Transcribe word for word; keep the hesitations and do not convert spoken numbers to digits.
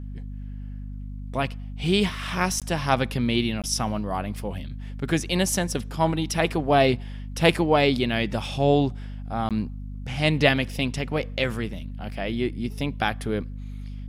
Like, he has to have a comedian or someone writing for him, because in a sense of comedy, take away, take away, you know, the whole um, pandemic thing, take away everything. Okay, you you think back to it.